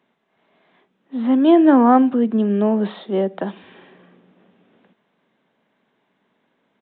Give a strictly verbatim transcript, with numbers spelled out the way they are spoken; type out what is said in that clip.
замена лампы дневного света